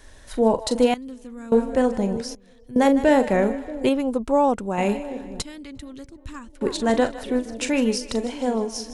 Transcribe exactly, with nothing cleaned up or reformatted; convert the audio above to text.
walked to the end of the row of buildings, and then Burgo, leaving the broad way, turned into a little path which led up through the trees to the hills.